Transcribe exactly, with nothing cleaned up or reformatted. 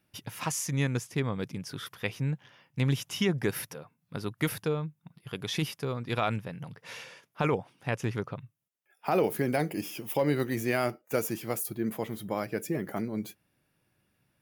faszinierendes Thema mit Ihnen zu sprechen, nämlich Tiergifte. Also Gifte, ihre Geschichte und ihre Anwendung. Hallo, herzlich willkommen. Hallo, vielen Dank. Ich freue mich wirklich sehr, dass ich was zu dem Forschungsbereich erzählen kann und